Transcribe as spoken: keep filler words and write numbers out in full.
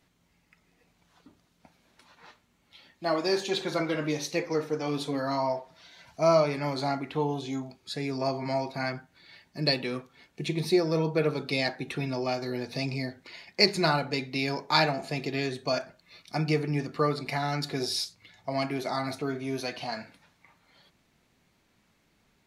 Now with this, just because I'm going to be a stickler for those who are all, oh, you know, Zombie Tools, you say you love them all the time, and I do. But you can see a little bit of a gap between the leather and the thing here. It's not a big deal. I don't think it is, but I'm giving you the pros and cons because I want to do as honest a review as I can.